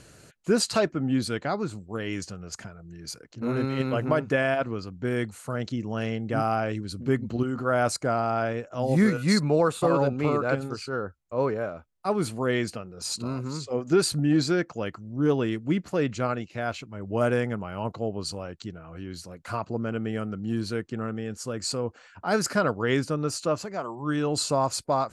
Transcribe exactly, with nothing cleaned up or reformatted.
this type of music, I was raised on this kind of music. You know what mm-hmm. I mean? Like my dad was a big Frankie Lane guy. He was a big bluegrass guy. Elvis, you, you more so Carl than me, Perkins. That's for sure. Oh yeah. I was raised on this stuff. Mm-hmm. So this music, like really, we played Johnny Cash at my wedding, and my uncle was like, you know, he was like complimenting me on the music. You know what I mean? It's like, so I was kind of raised on this stuff. So I got a real soft spot